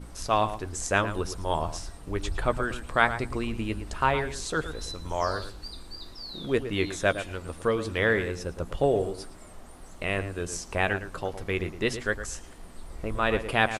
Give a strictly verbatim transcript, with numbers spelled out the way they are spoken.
soft and soundless moss, which covers practically the entire surface of Mars, with the exception of the frozen areas at the poles and the scattered cultivated districts they might have captured